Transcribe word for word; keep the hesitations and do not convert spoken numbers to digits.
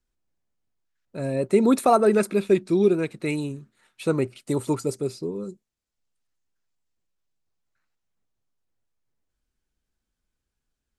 É, tem muito falado ali nas prefeituras, né? Que tem, justamente, que tem o fluxo das pessoas.